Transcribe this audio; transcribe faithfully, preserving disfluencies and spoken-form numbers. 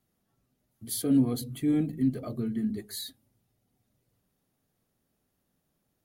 The sun was turned into a golden disk.